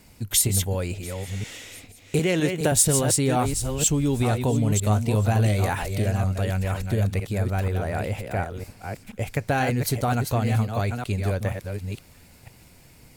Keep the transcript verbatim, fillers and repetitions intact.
yksin voi edellyttää sellaisia sujuvia kommunikaatiovälejä työnantajan ja työntekijän välillä, ja ehkä, ehkä tämä ei nyt sitten ainakaan ihan kaikkiin työtehtäviin